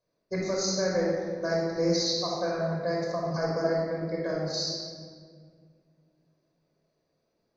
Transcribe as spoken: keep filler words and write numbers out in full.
It was studied like glaze after an attack from hyperactive kittens.